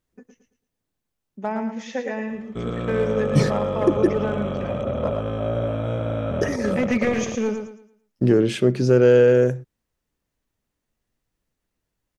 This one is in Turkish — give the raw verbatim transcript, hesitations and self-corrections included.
Ben bu şey yani bu tür krizlerin daha fazla duramayacağım falan. Hadi görüşürüz. Görüşmek üzere.